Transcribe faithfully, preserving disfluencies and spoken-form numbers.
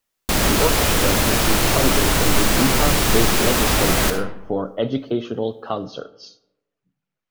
Orchestras receive funding from the Utah State Legislature for educational concerts.